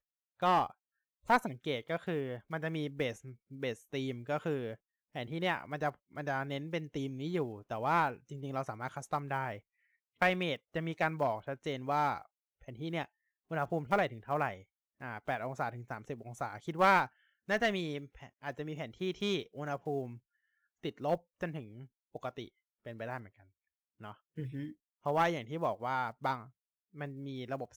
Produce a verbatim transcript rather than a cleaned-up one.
ก็ถ้าสังเกตก็คือมันจะมีเบสเบสธีมก็คือแผนที่เนี้ยมันจะมันจะเน้นเป็นธีมนี้อยู่แต่ว่าจริงๆเราสามารถคัสตอมได้climate จะมีการบอกชัดเจนว่าแผนที่เนี้ยอุณหภูมิเท่าไหร่ถึงเท่าไหร่อ่าแปดองศาถึงสามสิบองศาคิดว่าน่าจะมีอาจจะมีแผนที่ที่อุณหภูมิติดลบจนถึงปกติเป็นไปได้เหมือนกันเนาะ mm-hmm. เพราะว่าอย่างที่บอกว่าบางมันมีระบบ